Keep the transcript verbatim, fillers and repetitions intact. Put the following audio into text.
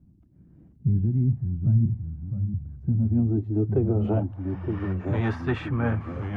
Jeżeli chcę nawiązać do tego, że jesteśmy